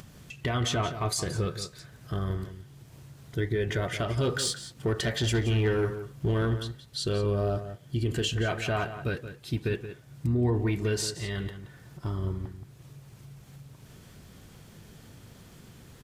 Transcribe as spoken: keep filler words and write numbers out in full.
downshot offset hooks. Um, they're good drop shot hooks for Texas rigging your worms, so uh, you can fish a drop shot but keep it more weedless and um,